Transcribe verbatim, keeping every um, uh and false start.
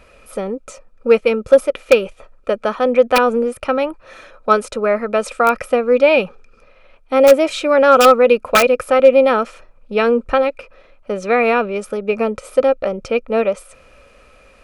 Scent, with implicit faith that the hundred thousand is coming, wants to wear her best frocks every day. And as if she were not already quite excited enough, young Pennock has very obviously begun to sit up and take notice.